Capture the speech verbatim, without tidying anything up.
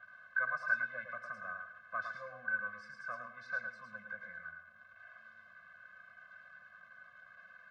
Kamazalik aipatzen da, pasio hur edo bizitza hur gisa itzul daitekeena.